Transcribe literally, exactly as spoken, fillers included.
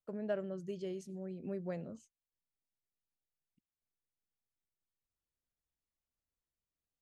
recomendar unos D Js muy, muy buenos.